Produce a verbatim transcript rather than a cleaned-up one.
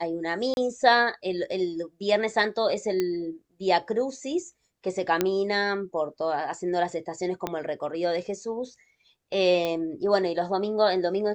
hay una misa, el, el Viernes Santo es el Vía Crucis, que se caminan por todas, haciendo las estaciones como el recorrido de Jesús. Eh, y bueno, y los domingos, el domingo